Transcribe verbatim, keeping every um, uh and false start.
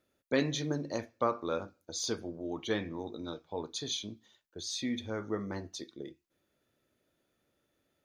Benjamin F. Butler, a Civil War general and a politician, pursued her romantically.